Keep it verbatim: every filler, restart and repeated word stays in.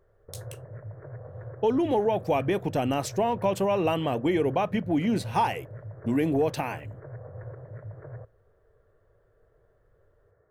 Olumo Rock for Abeokuta na strong cultural landmark where Yoruba people use hike during wartime.